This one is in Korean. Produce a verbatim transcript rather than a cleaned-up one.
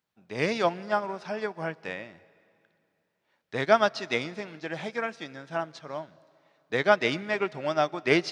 내 역량으로 살려고 할 때 내가 마치 내 인생 문제를 해결할 수 있는 사람처럼 내가 내 인맥을 동원하고 내